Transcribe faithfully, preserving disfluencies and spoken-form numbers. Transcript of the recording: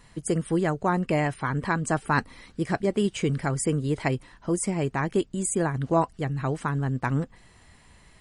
政府有關嘅反貪執法，以及一啲全球性議題，好似係打擊伊斯蘭國、人口販運等。